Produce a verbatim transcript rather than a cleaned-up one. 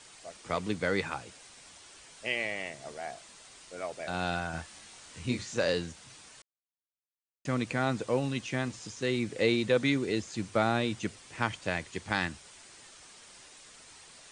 Probably very high. Eh, all right. But all bad. Uh, he says, Tony Khan's only chance to save A E W is to buy J- hashtag Japan.